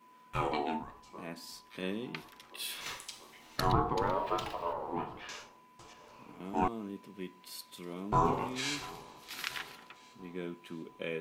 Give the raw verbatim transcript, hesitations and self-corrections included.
S eight. A little bit stronger. We go to